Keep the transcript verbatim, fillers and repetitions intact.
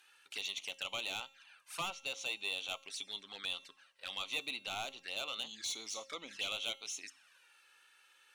que a gente quer trabalhar, faz dessa ideia já para o segundo momento, é uma viabilidade dela, né? Isso, exatamente. Se ela já... Se,